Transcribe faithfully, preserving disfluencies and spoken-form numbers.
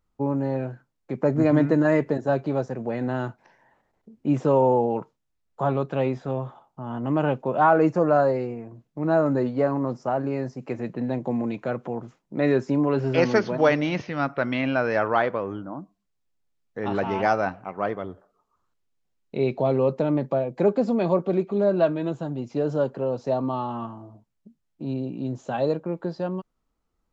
Gunner, que prácticamente Ujú. nadie pensaba que iba a ser buena. Hizo, ¿cuál otra hizo? Ah, no me recuerdo. Ah, le hizo la de una donde ya unos aliens y que se intentan comunicar por medio de símbolos, esa es Esa muy es buena. buenísima también, la de Arrival, ¿no? Eh, La Ajá. llegada, Arrival. Eh, ¿cuál otra me parece? Creo que su mejor película es la menos ambiciosa, creo, se llama I- Insider, creo que se llama.